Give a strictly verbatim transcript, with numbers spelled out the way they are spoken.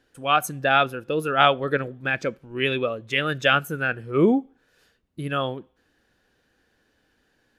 Watson, Dobbs, or if those are out, we're going to match up really well. Jalen Johnson on who? You know,